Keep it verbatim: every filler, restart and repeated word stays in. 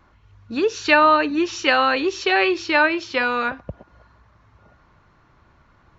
еще еще еще еще еще